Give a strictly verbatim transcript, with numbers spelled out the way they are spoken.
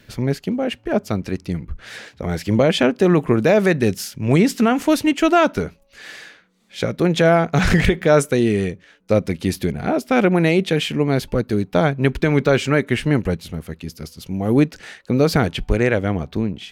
S-a mai schimbat și piața între timp. S-a mai schimbat și alte lucruri. De-aia vedeți, muist n-am fost niciodată. Și atunci, cred că asta e toată chestiunea. Asta rămâne aici și lumea se poate uita. Ne putem uita și noi, că și mie îmi place să mai fac chestia asta. Să mă mai uit, că îmi dau seama ce părere aveam atunci.